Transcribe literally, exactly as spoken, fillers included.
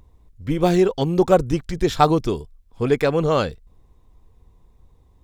বিবাহের অন্ধকার দিকটিতে স্বাগত হলে কেমন হয়?